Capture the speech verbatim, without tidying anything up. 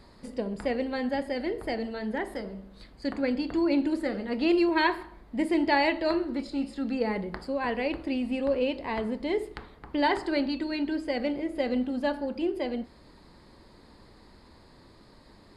this term. seven ones are seven, seven ones are seven. So twenty-two into seven. Again you have this entire term which needs to be added. So I'll write three hundred eight as it is, plus twenty-two into seven is seven twos are fourteen, seven